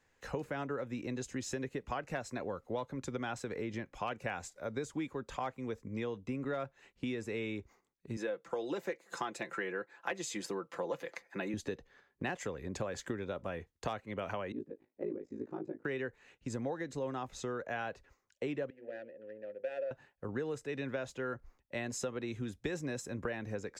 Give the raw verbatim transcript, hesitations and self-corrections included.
co-founder of the Industry Syndicate Podcast Network. Welcome to the Massive Agent Podcast. Uh, this week, we're talking with Neil Dhingra. He is a he's a prolific content creator. I just used the word prolific, and I used it naturally until I screwed it up by talking about how I used it. Anyways, he's a content creator. He's a mortgage loan officer at A W M in Reno, Nevada, a real estate investor, and somebody whose business and brand has